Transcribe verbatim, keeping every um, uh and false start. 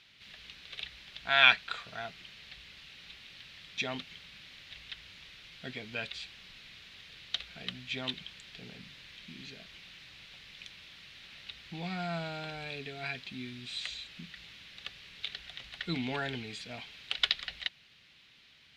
Ah, crap. Jump. Okay, that's... I jump, then I use that. Why do I have to use... Ooh, more enemies, though.